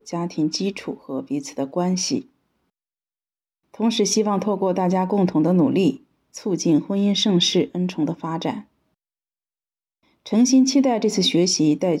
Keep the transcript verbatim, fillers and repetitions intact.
家庭基础和彼此的关系。同时希望透过大家共同的努力，促进婚姻盛世恩宠的发展。诚心期待这次学习带